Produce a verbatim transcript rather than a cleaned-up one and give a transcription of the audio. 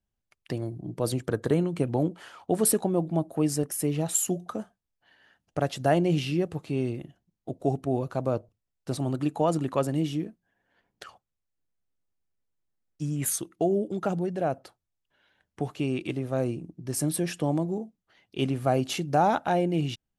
Tem um, um pozinho de pré-treino que é bom. Ou você come alguma coisa que seja açúcar pra te dar energia, porque o corpo acaba transformando glicose, glicose é energia. Isso. Ou um carboidrato, porque ele vai descer no seu estômago, ele vai te dar a energia.